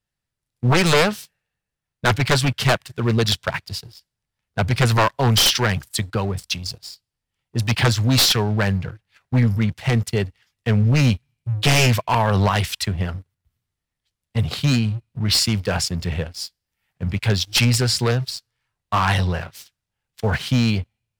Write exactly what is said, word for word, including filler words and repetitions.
We live not because we kept the religious practices, not because of our own strength to go with Jesus. It's because we surrendered, we repented, and we gave our life to him. And he received us into his. And because Jesus lives, I live. For he